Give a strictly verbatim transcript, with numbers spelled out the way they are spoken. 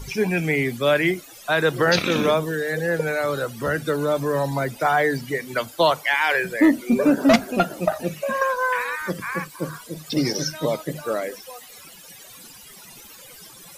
Listen to me, buddy. I'd have burnt the rubber in it, and then I would have burnt the rubber on my tires getting the fuck out of there, dude. Jesus fucking Christ.